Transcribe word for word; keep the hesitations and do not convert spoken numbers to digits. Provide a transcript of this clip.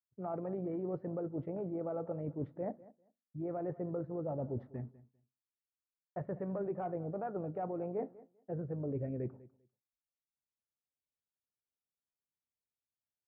Normally यही वो symbol पूछेंगे, ये वाला तो नहीं पूछते हैं, ये वाले सिंबल से वो ज्यादा पूछते हैं। ऐसे सिंबल दिखा देंगे, पता है तुम्हें क्या बोलेंगे, ऐसे सिंबल दिखाएंगे, देखो